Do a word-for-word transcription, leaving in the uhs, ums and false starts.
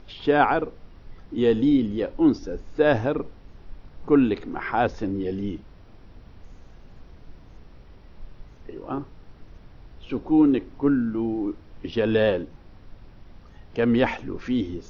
الشاعر يليل يا أنثى الساهر كلك محاسن يليل. أيوة. سكونك كله جلال كم يحلو فيه